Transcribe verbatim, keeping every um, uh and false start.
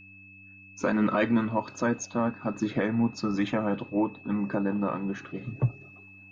Seinen eigenen Hochzeitstag hat sich Helmut zur Sicherheit rot im Kalender angestrichen.